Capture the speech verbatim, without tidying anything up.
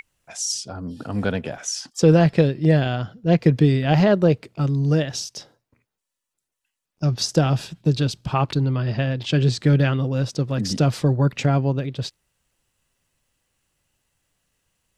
Yes, I'm I'm gonna guess. So that could, yeah, that could be. I had like a list of stuff that just popped into my head. Should I just go down the list of like stuff for work travel that just